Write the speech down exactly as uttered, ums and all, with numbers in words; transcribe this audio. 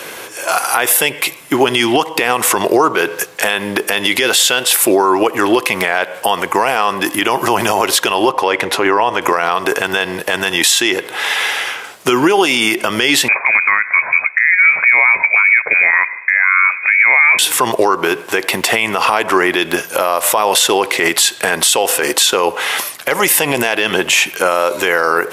I think when you look down from orbit and, and you get a sense for what you're looking at on the ground, you don't really know what it's going to look like until you're on the ground, and then, and then you see it. The really amazing from orbit that contain the hydrated uh, phyllosilicates and sulfates. So everything in that image uh, there